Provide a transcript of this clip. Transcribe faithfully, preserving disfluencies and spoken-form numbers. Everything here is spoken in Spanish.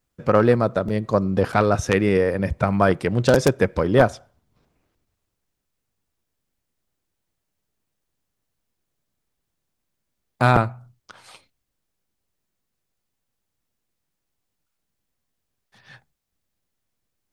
problema también con dejar la serie en stand-by, que muchas veces te spoileás. Ah,